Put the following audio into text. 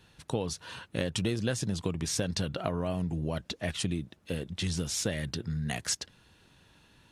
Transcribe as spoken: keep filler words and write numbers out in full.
Of course, uh, today's lesson is going to be centered around what actually uh, Jesus said next.